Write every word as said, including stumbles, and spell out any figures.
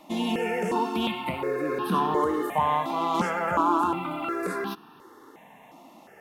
要必定再返。